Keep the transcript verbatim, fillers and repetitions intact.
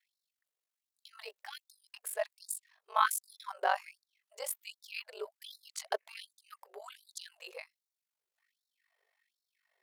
America ਤੋਂ ਇੱਕ circus Moscow ਆਉਂਦਾ ਹੈ, ਜਿਸ ਦੀ ਖੇਡ ਲੋਕਾਂ ਵਿੱਚ ਅਤਿਅੰਤ ਮਕਬੂਲ ਹੋ ਜਾਂਦੀ ਹੈ।